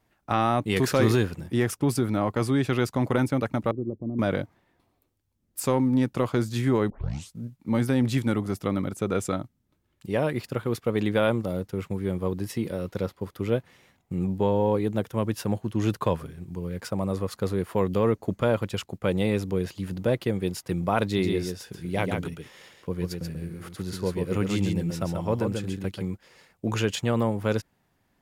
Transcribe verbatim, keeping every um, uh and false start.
A I tutaj, ekskluzywny. I ekskluzywny. Okazuje się, że jest konkurencją tak naprawdę dla Panamery. Co mnie trochę zdziwiło. Moim zdaniem dziwny ruch ze strony Mercedesa. Ja ich trochę usprawiedliwiałem, ale to już mówiłem w audycji, a teraz powtórzę, bo jednak to ma być samochód użytkowy, bo jak sama nazwa wskazuje four-door, coupé, chociaż coupé nie jest, bo jest liftbackiem, więc tym bardziej jest, jest jakby, jakby powiedzmy, powiedzmy w cudzysłowie rodzinnym, rodzinnym samochodem, samochodem, czyli takim ugrzecznioną wersją.